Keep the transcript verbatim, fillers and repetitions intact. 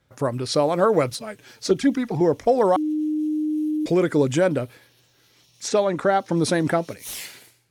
from to sell on her website. So two people who are polarized political agenda selling crap from the same company.